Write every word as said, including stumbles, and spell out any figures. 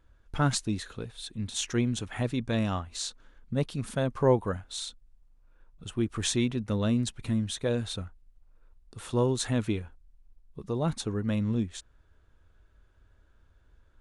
past these cliffs into streams of heavy bay ice, making fair progress. As we proceeded, the lanes became scarcer, the floes heavier, but the latter remained loose.